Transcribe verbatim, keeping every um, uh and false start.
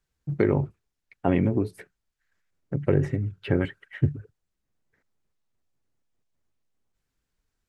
pero a mí me gusta, me parece chévere.